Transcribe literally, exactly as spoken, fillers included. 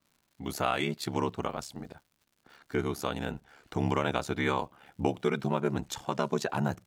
무사히 집으로 돌아갔습니다. 그 후 써니는 동물원에 가서도요, 목도리 도마뱀은 쳐다보지 않았고